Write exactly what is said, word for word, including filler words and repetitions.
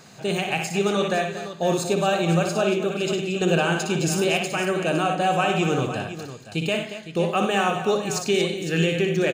हैं x given होता है और उसके बाद इनवर्स वाली इंटरपोलेशन की लैग्रांज की जिसमें x फाइंड आउट करना होता है y गिवन होता है। ठीक है, तो अब मैं आपको इसके रिलेटेड जो